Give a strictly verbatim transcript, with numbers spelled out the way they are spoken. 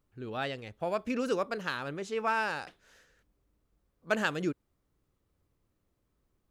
หรือว่ายังไงเพราะว่าพี่รู้สึกว่าปัญหามันไม่ใช่ว่าปัญหามันอยู่